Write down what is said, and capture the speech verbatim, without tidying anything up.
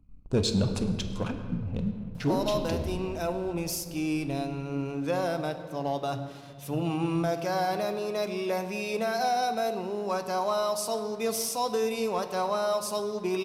There's nothing to frighten him. قربة أو مسكينا ذا متربة ثم كان من الذين آمنوا وتواصوا بالصبر وتواصوا بالصبر